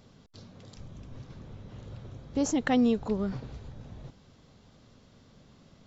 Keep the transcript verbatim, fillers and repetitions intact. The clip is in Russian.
песня каникулы